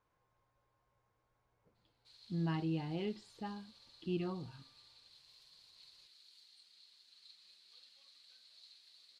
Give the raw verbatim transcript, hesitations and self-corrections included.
María Elsa Quiroga.